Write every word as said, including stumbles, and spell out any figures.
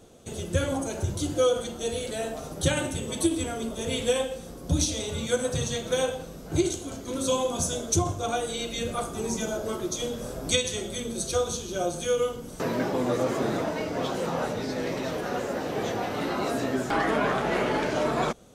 Demokratik kitle örgütleriyle, kentin bütün dinamikleriyle bu şehri yönetecekler. Hiç kuşkunuz olmasın, çok daha iyi bir Akdeniz yaratmak için gece gündüz çalışacağız diyorum.